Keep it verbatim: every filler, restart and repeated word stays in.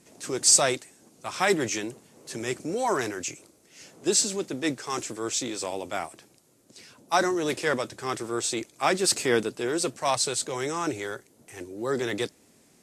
to excite the hydrogen to make more energy. This is what the big controversy is all about. I don't really care about the controversy. I just care that there is a process going on here, and we're going to get